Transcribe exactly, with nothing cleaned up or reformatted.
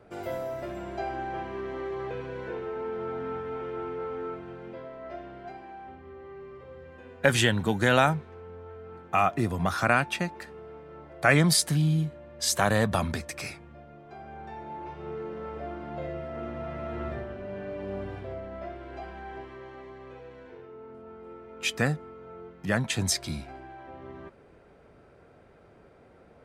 Evžen Gogela a Ivo Macharáček, Tajemství staré bambitky. Čte Jan Čenský.